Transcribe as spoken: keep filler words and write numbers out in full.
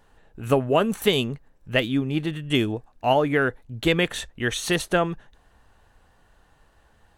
the one thing that you needed to do, all your gimmicks, your system,